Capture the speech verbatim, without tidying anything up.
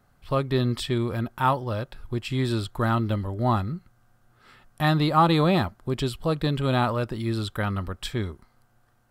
plugged into an outlet which uses ground number one, and the audio amp, which is plugged into an outlet that uses ground number two.